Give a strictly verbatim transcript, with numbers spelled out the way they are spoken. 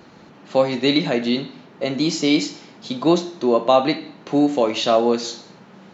for his daily hygiene and these days he goes to a public pool for his showers